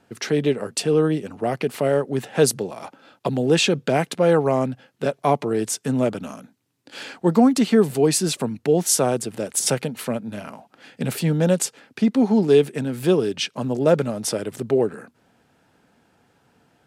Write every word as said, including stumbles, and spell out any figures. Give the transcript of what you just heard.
have traded artillery and rocket fire with Hezbollah, a militia backed by Iran that operates in Lebanon. We're going to hear voices from both sides of that second front now. In a few minutes, people who live in a village on the Lebanon side of the border.